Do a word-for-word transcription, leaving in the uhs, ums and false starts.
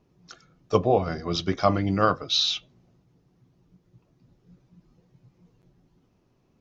The boy was becoming nervous.